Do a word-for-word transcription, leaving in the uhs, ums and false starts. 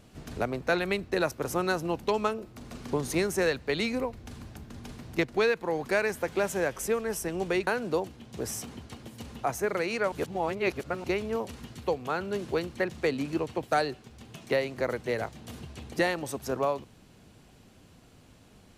Lamentablemente las personas no toman conciencia del peligro que puede provocar esta clase de acciones en un vehículo, pues hacer reír a un pequeño tomando en cuenta el peligro total que hay en carretera. Ya hemos observado